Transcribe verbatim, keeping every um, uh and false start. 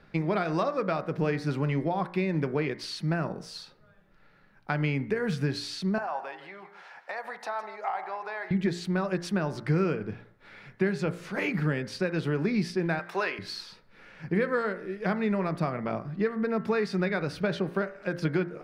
What I love about the place is when you walk in, the way it smells. I mean, there's this smell that you, every time you, I go there, you just smell, it smells good. There's a fragrance that is released in that place. Have you ever, how many know what I'm talking about? You ever been to a place and they got a special, fra- it's a good,